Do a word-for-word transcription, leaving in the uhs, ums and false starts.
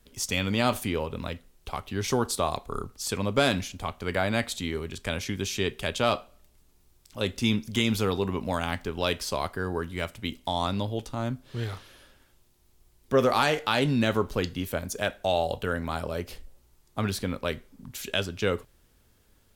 stand in the outfield and like talk to your shortstop or sit on the bench and talk to the guy next to you and just kind of shoot the shit, catch up. Like team games that are a little bit more active, like soccer, where you have to be on the whole time. Yeah. Brother, I, I never played defense at all during my, like, I'm just going to, like, as a joke.